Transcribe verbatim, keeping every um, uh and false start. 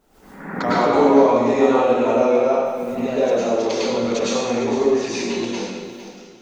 Kanpoko handiearen arabera, mila eta bostehun pertsona inguru bizi zituzten.